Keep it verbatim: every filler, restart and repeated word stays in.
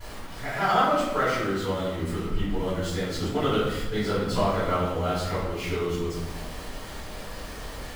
How much pressure is on you for the people to understand this? Because one of the things I've been talking about in the last couple of shows with